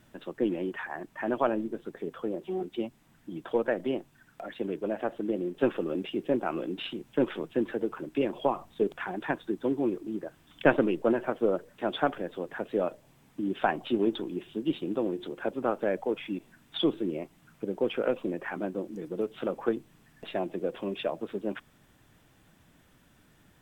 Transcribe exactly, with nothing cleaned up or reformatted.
说更愿意谈。谈的话呢，一个是可以拖延时间，以拖代变。而且美国呢，它是面临政府轮替、政党轮替，政府政策都可能变化，所以谈判是对中共有利的。但是美国呢，它是像川普来说，他是要以反击为主，以实际行动为主。他知道在过去数十年或者过去二十年的谈判中，美国都吃了亏。像这个从小布什政府